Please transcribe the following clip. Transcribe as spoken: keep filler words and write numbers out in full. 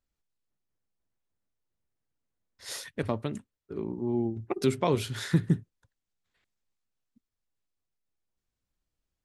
Epá, pronto. O, o- pronto, os paus.